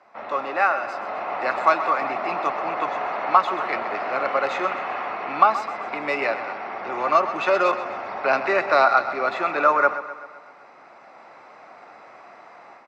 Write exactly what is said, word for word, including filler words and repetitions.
Toneladas de asfalto en distintos puntos más urgentes, la reparación más inmediata. El gobernador Puyaro plantea esta activación de la obra